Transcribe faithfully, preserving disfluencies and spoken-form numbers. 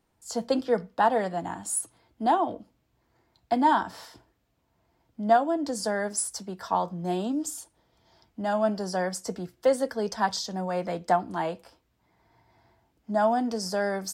to think you're better than us. No, enough. No one deserves to be called names. No one deserves to be physically touched in a way they don't like. No one deserves